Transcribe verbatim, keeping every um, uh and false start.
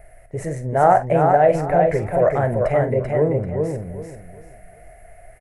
This is not a nice country for untended rooms.